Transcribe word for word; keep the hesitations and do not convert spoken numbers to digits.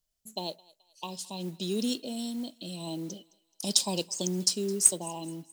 that I find beauty in and I try to cling to so that I'm